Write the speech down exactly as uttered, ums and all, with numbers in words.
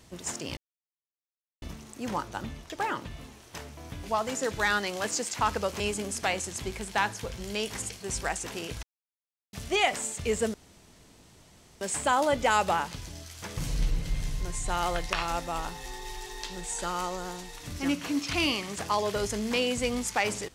to steam. You want them to brown. While these are browning, let's just talk about amazing spices because that's what makes this recipe. This is a masala daba. Masala daba. Masala. And it contains all of those amazing spices.